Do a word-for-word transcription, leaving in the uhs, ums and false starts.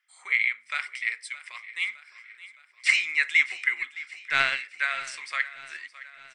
skev verklighetsuppfattning kring ett Liverpool där, där som sagt